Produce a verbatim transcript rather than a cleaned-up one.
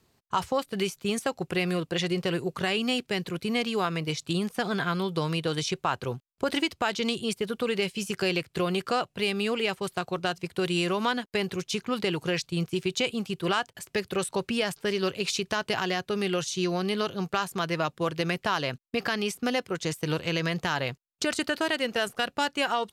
A fost distinsă cu premiul președintelui Ucrainei pentru tinerii oameni de știință în anul două mii douăzeci și patru. Potrivit paginii Institutului de Fizică Electronică, premiul i-a fost acordat Victoriei Roman pentru ciclul de lucrări științifice intitulat Spectroscopia stărilor excitate ale atomilor și ionilor în plasma de vapor de metale, mecanismele proceselor elementare. Cercetătoarea din Transcarpatia a